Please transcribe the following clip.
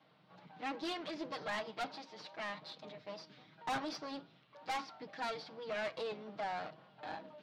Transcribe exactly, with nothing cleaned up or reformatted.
Our game is a bit laggy. That's just a scratch interface. Obviously, that's because we are in the um,